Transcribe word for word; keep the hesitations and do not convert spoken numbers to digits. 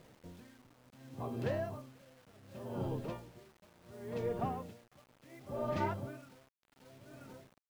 I live so don't